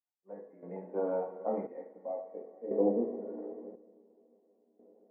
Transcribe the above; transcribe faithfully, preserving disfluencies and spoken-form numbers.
let the ninja, I mean, X box take, take over.